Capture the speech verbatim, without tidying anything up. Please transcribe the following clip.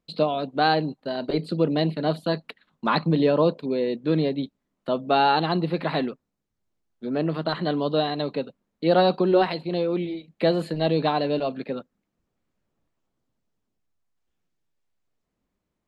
تقعد بقى انت بقيت سوبرمان في نفسك، ومعاك مليارات والدنيا دي. طب آه، انا عندي فكرة حلوة. بما انه فتحنا الموضوع يعني وكده، ايه رأيك كل واحد فينا يقول لي كذا سيناريو جه على باله قبل كده؟